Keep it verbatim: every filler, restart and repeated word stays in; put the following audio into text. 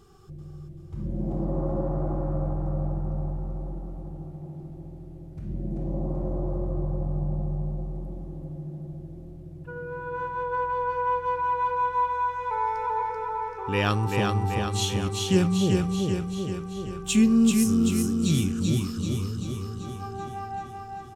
凉风风起天幕，君子亦如。